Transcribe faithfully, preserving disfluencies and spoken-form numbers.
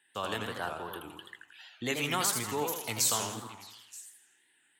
سالم به در برده بود. لویناس میگفت انسان بود.